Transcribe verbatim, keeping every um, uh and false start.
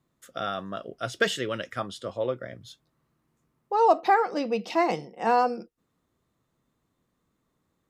um, especially when it comes to holograms? Well, apparently we can. Um,